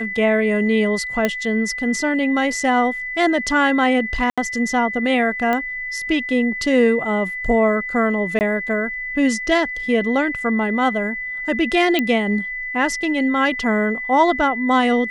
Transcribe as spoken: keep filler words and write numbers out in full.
of Gary O'Neill's questions concerning myself and the time I had passed in South America, speaking, too, of poor Colonel Vereker, whose death he had learnt from my mother, I began again, asking in my turn all about my old